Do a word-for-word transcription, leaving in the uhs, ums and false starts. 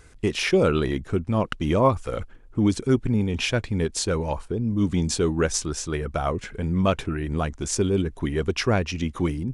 It surely could not be Arthur, who was opening and shutting it so often, moving so restlessly about, and muttering like the soliloquy of a tragedy queen.